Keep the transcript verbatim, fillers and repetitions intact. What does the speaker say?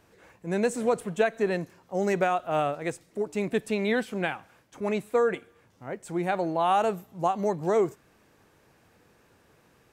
And then this is what's projected in only about, uh, I guess, fourteen, fifteen years from now, twenty thirty. All right, so we have a lot of, lot more growth